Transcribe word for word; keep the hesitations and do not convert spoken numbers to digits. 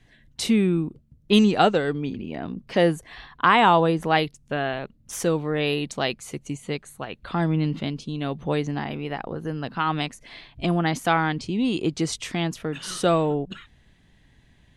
to any other medium, because I always liked the Silver Age, like sixty-six, like Carmine Infantino, Poison Ivy, that was in the comics, and when I saw her on T V, it just transferred so